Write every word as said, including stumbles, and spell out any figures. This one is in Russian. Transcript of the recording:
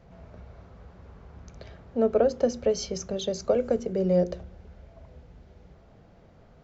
ну просто спроси скажи сколько тебе лет